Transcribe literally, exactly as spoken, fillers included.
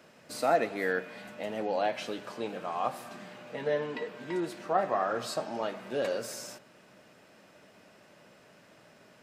side of here, and it will actually clean it off. And then use pry bars, something like this.